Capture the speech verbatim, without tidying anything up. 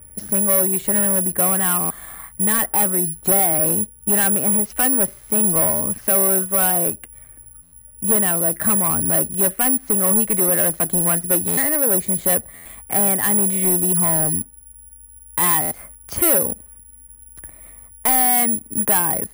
single, you shouldn't really be going out, not every day, you know what I mean? And his friend was single, so it was like, you know, like, come on, like, your friend's single, he could do whatever the fuck he wants, but you're in a relationship, and I need you to be home at two. And, guys,